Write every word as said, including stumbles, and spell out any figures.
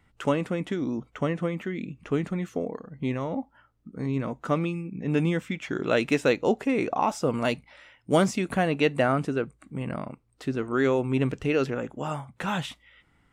twenty twenty-two, twenty twenty-three, twenty twenty-four, you know, you know, coming in the near future. Like, it's like, okay, awesome. Like, once you kind of get down to the, you know, to the real meat and potatoes, you're like, wow, gosh,